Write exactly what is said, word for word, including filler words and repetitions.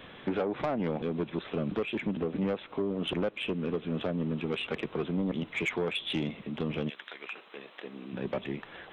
zaufaniu obydwu stron doszliśmy do wniosku, że lepszym rozwiązaniem będzie właśnie takie porozumienie i w przyszłości dążenie do tego, żeby tym najbardziej